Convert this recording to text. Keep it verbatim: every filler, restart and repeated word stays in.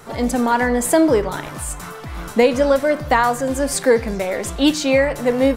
into modern assembly lines. They deliver thousands of screw conveyors each year that move